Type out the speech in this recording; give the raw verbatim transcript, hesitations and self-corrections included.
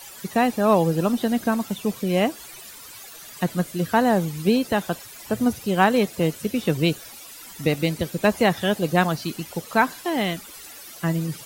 מפסיקה את האור, וזה לא משנה כמה חשוך יהיה, את מצליחה להביא איתך, את קצת מזכירה לי את ציפי שביט, באינטרפטציה אחרת לגמרי, שהיא כל כך, אני